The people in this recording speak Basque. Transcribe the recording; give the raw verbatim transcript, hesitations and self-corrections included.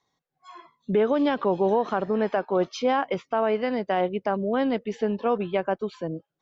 Begoñako gogo-jardunetako etxea eztabaiden eta egitamuen epizentro bilakatu zen.